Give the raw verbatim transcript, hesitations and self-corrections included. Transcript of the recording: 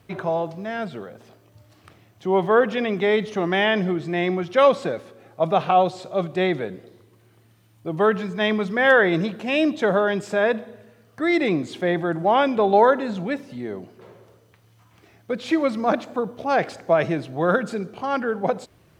called Nazareth, to a virgin engaged to a man whose name was Joseph, of the house of David. The virgin's name was Mary, and he came to her and said, "Greetings, favored one, the Lord is with you." But she was much perplexed by his words and pondered what